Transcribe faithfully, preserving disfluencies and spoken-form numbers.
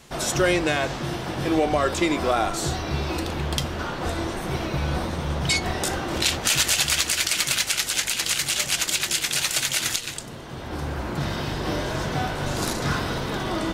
Strain that into a martini glass.